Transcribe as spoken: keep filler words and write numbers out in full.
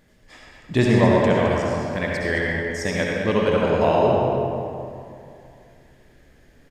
Disney World in general has been experiencing a little bit of a lull